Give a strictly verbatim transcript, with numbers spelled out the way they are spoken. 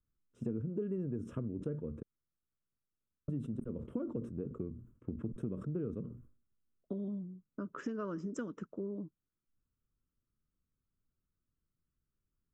진짜 그 흔들리는 데서 잠 못 잘 것 같아. 진짜 막 토할 것 같은데 그 보- 보트 막 흔들려서. 어, 나 그 생각은 진짜 못했고.